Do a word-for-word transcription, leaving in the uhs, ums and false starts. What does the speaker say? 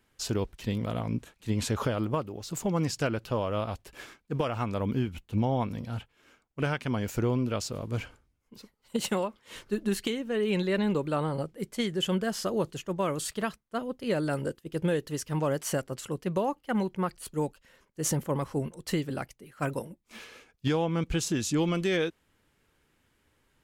ser upp kring varandra, kring sig själva då, så får man istället höra att det bara handlar om utmaningar. Och det här kan man ju förundras över. Ja, du, du skriver i inledningen då bland annat: i tider som dessa återstår bara att skratta åt eländet, vilket möjligtvis kan vara ett sätt att slå tillbaka mot maktspråk, desinformation och tvivelaktig jargong. Ja, men precis. Jo, men det